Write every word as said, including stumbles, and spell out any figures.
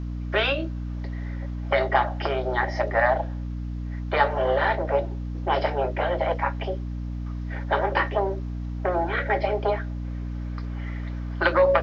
P yang kakinya segar, yang meladun ngajak migel dari kaki, namun kaki punya ngajain dia. Lego